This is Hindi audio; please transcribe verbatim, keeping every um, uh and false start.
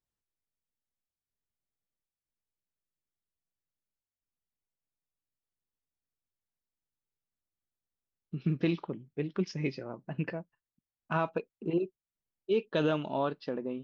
बिल्कुल बिल्कुल सही जवाब अनका। आप एक एक कदम और चढ़ गई।